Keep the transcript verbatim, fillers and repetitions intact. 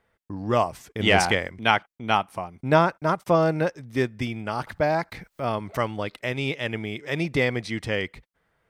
rough in yeah, this game. Not not fun. Not not fun. The the knockback um, from like any enemy, any damage you take